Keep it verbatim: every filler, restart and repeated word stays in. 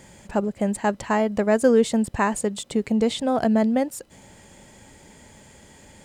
Republicans have tied the resolution's passage to conditional amendments